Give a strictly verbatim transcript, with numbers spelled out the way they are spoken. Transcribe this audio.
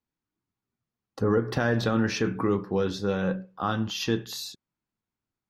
The Riptide's ownership group was the Anschutz.